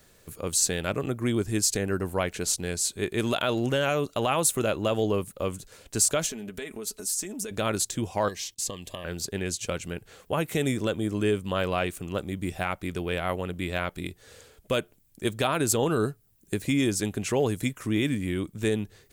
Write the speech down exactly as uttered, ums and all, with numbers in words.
of, of sin. I don't agree with his standard of righteousness. It, it allows, allows for that level of, of discussion and debate. It seems that God is too harsh sometimes in his judgment. Why can't he let me live my life and let me be happy the way I want to be happy? But if God is owner, if he is in control, if he created you, then